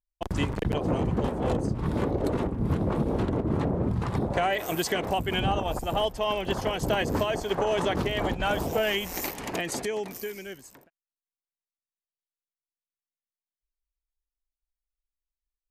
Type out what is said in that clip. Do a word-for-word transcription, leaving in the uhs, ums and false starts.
Keep it up for over four fours. Okay, I'm just going to pop in another one. So the whole time I'm just trying to stay as close to the buoy as I can with no speed and still do manoeuvres.